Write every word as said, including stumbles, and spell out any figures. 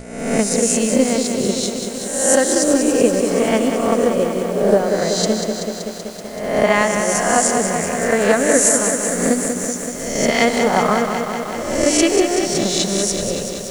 received in each, such as was given to any cultivated well-bred, but as was customary for younger sons and to the honor, particular attention was paid